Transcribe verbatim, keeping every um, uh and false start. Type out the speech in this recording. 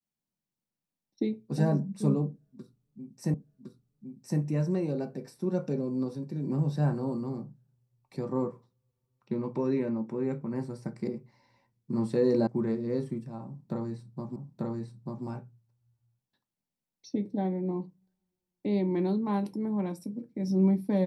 Sí, O sea, correcto. solo sen- sentías medio la textura, pero no sentías, no, o sea, no, no, qué horror. Yo no podía, no podía con eso hasta que, no sé, de la curé de eso y ya otra vez normal, otra vez normal. Sí, claro, no. Eh, menos mal te mejoraste porque eso es muy feo.